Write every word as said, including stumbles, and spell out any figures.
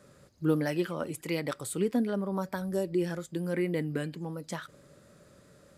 Belum lagi kalau istri ada kesulitan dalam rumah tangga, dia harus dengerin dan bantu memecah